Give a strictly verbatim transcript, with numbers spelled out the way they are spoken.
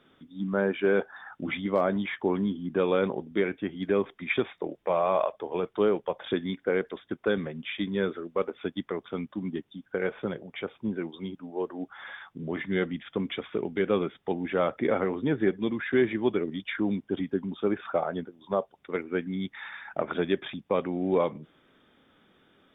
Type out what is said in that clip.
Vidíme, že užívání školních jídelen, odběr těch jídel spíše stoupá a tohle to je opatření, které prostě té menšině, zhruba deset procentům dětí, které se neúčastní z různých důvodů, umožňuje být v tom čase oběda se spolužáky a hrozně zjednodušuje život rodičům, kteří teď museli shánět různá potvrzení a v řadě případů a